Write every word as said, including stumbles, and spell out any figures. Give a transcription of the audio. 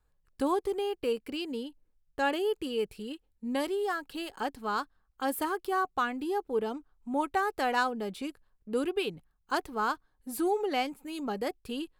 ધોધને ટેકરીની તળેટીએથી નરી આંખે અથવા અઝાગ્યાપાંડિયપુરમ મોટા તળાવ નજીક દૂરબીન અથવા ઝૂમ લેન્સની મદદથી